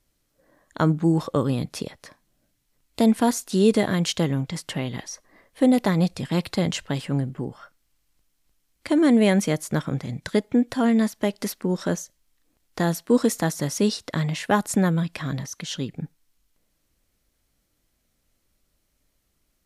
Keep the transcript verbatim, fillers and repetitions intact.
am Buch orientiert. Denn fast jede Einstellung des Trailers findet eine direkte Entsprechung im Buch. Kümmern wir uns jetzt noch um den dritten tollen Aspekt des Buches. Das Buch ist aus der Sicht eines schwarzen Amerikaners geschrieben.